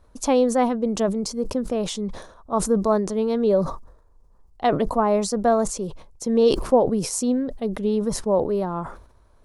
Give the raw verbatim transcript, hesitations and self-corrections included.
times I have been driven to the confession of the blundering Emile. It requires ability to make what we seem agree with what we are.